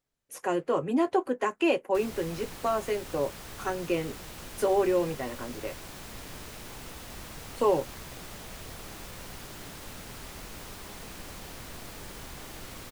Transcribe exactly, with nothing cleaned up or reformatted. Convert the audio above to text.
使うと、港区だけポイント にじゅっパーセント 還元増量みたいな感じで。そう。